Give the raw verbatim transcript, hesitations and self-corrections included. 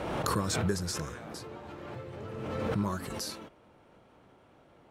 across business lines, markets,